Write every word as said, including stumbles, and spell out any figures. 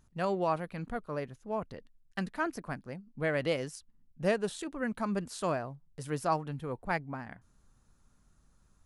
No water can percolate athwart it, and consequently, where it is, there the superincumbent soil is resolved into a quagmire.